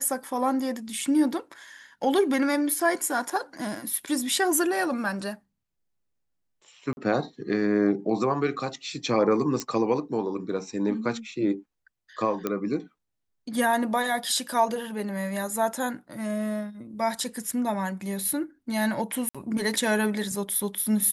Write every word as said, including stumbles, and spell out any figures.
yapsak falan diye de düşünüyordum. Olur, benim ev müsait zaten. Ee, sürpriz bir şey hazırlayalım bence. Süper. Ee, o zaman böyle kaç kişi çağıralım? Nasıl kalabalık mı olalım biraz? Senin Hı ev kaç hı. kişiyi kaldırabilir? Yani bayağı kişi kaldırır benim ev ya. Zaten e, bahçe kısmı da var biliyorsun. Yani otuz bile çağırabiliriz, otuz otuzun